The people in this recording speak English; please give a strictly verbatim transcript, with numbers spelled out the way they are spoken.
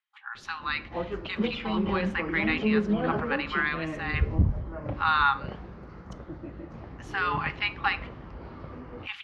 Or so, like, give people a voice, like, great ideas can come from anywhere, I would say. Um, so I think, like, if